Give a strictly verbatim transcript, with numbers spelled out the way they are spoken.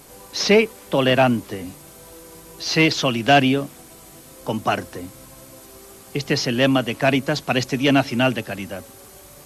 Sé tolerante, sé solidario, comparte. Este es el lema de Cáritas para este Día Nacional de Caridad.